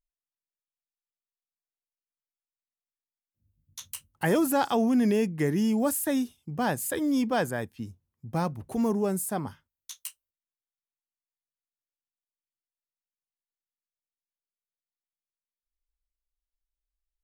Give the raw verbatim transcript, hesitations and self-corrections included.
A yau za a wuni ne gari wasai, ba sanyi ba zafi, babu kuma ruwan sama.